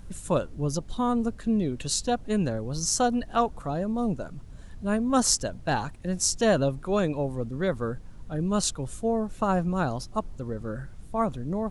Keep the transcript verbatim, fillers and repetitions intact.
My foot was upon the canoe to step in there was a sudden outcry among them, and I must step back, and instead of going over the river, I must go four or five miles up the river, farther north.